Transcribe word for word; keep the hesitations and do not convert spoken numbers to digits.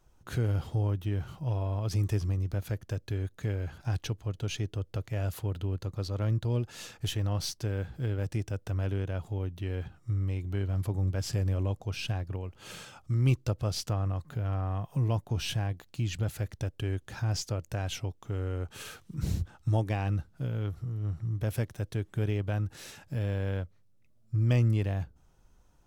hogy az intézményi befektetők átcsoportosítottak, elfordultak az aranytól, és én azt vetítettem előre, hogy még bőven fogunk beszélni a lakosságról. Mit tapasztalnak a lakosság, kisbefektetők, háztartások, magán befektetők körében, mennyire